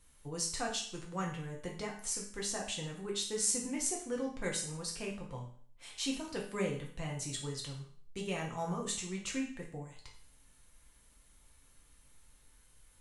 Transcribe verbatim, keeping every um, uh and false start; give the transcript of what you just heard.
I was touched with wonder at the depths of perception of which this submissive little person was capable. She felt afraid of Pansy's wisdom, began almost to retreat before it.